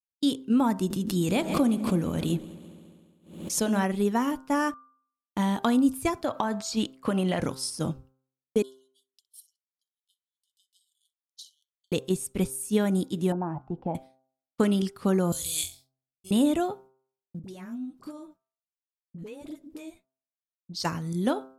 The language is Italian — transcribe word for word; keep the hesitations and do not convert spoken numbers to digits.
I modi di dire con i colori. Sono arrivata, eh, ho iniziato oggi con il rosso. Le espressioni idiomatiche con il colore nero, bianco, verde, giallo